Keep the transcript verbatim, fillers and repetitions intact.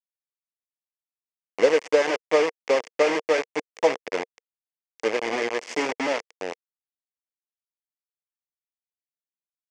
Let us then approach God's throne of grace with confidence, so that we may receive mercy